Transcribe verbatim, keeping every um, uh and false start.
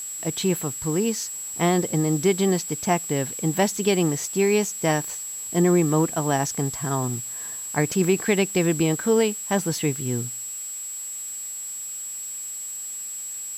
a chief of police, and an indigenous detective investigating mysterious deaths in a remote Alaskan town. Our T V critic David Bianculli has this review.